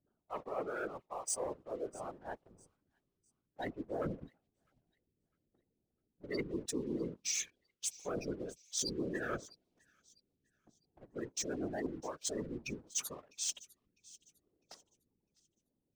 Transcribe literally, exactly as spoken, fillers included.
our brother and apostle, Brother Don Atkins. Thank you for able to reach His pleasure that soon there. I pray in the name of our Savior Jesus Christ.